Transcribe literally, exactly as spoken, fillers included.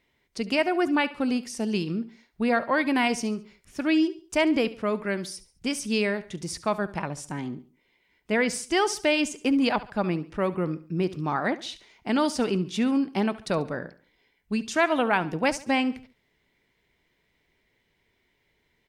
Together with my colleague Salim, we are organizing three ten-day programs this year to discover Palestine. There is still space in the upcoming program mid-March and also in June and October. We travel around the West Bank,